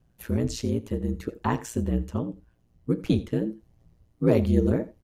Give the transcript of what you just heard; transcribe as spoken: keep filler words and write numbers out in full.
differentiated into accidental, repeated, regular,